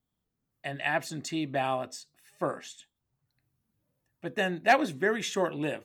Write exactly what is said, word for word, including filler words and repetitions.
and absentee ballots first. But then that was very short-lived.